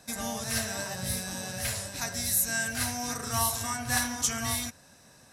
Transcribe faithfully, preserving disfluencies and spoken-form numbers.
حدیث نور را خواندم چنین